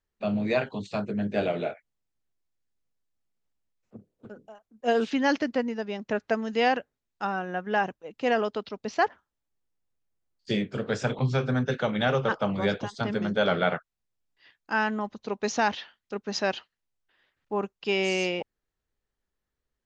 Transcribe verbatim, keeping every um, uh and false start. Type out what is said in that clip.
tartamudear constantemente al hablar. Al final te he entendido bien. Tartamudear al hablar. ¿Qué era lo otro? ¿Tropezar? Sí, tropezar constantemente al caminar o tartamudear ah, constantemente. constantemente al hablar. Ah, no, pues tropezar, tropezar. Porque